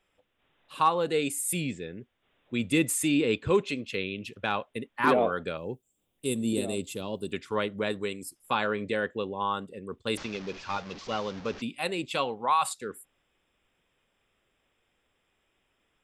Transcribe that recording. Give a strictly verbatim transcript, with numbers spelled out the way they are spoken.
holiday season, we did see a coaching change about an hour yeah. ago in the yeah. N H L, the Detroit Red Wings firing Derek Lalonde and replacing him with Todd McClellan. But the N H L roster